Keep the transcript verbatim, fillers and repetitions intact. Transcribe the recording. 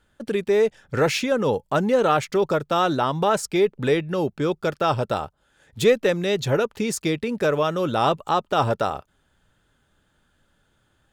રીતે, રશિયનો અન્ય રાષ્ટ્રો કરતાં લાંબા સ્કેટ બ્લેડનો ઉપયોગ કરતા હતા, જે તેમને ઝડપથી સ્કેટિંગ કરવાનો લાભ આપતા હતા.